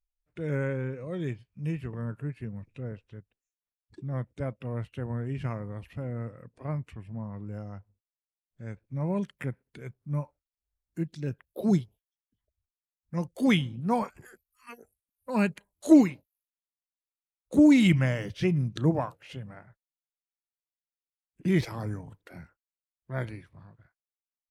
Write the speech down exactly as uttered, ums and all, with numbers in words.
oli niisugune küsimus tõesti, et noh, teatavasti mu isa elas Prantsusmaal ja et no volk, et, et no ütle, et kui, no kui, no, no et kui, kui me sind lubaksime isa juurde välismaale,